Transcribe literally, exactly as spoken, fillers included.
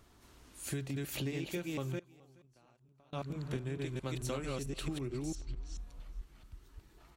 Für die Pflege von Daten benötigt man solche Tools.